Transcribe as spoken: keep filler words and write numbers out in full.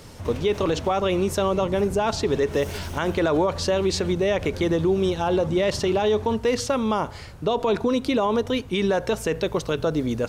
Dietro le squadre iniziano ad organizzarsi, vedete anche la Work Service Videa che chiede lumi al D S Ilario Contessa, ma dopo alcuni chilometri il terzetto è costretto a dividersi.